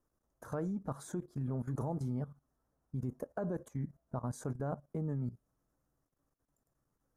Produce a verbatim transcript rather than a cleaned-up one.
Trahi par ceux qui l'ont vu grandir, il est abattu par un soldat ennemi.